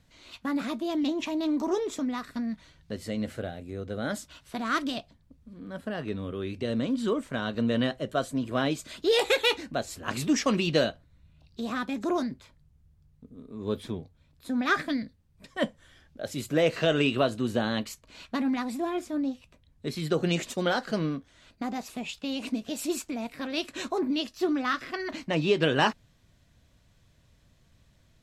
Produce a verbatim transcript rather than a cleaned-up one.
Wann hat der Mensch einen Grund zum Lachen? Das ist eine Frage, oder was? Frage. Na, frage nur ruhig. Der Mensch soll fragen, wenn er etwas nicht weiß. Was lachst du schon wieder? Ich habe Grund. Wozu? Zum Lachen. Das ist lächerlich, was du sagst. Warum lachst du also nicht? Es ist doch nicht zum Lachen. Na, das verstehe ich nicht. Es ist lächerlich und nicht zum Lachen. Na, jeder lacht.